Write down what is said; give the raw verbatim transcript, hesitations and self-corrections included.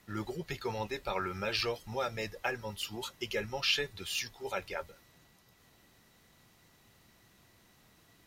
Le groupe est commandé par le major Mohammed Al-Mansour, également chef de Suqour al-Ghab.